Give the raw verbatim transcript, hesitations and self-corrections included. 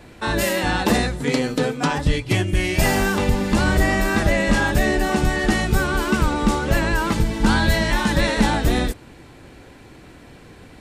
Allez, allez, feel the magic in the air. Allez, allez, allez, levez les mains en l'air. Allez, allez, allez.